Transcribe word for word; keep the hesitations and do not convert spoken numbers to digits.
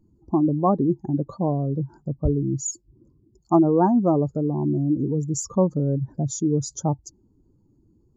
upon the body and called the police. On arrival of the lawmen, it was discovered that she was chopped